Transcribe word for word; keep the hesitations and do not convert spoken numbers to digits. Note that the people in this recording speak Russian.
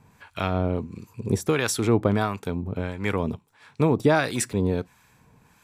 История с уже упомянутым Мироном. Ну вот я искренне